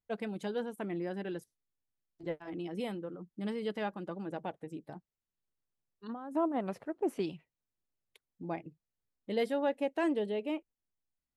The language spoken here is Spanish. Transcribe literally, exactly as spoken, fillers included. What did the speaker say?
lo que muchas veces también lo iba a hacer el esposo, ya venía haciéndolo. Yo no sé si yo te había contado como esa partecita. Más o menos, creo que sí. Bueno, el hecho fue que tan yo llegué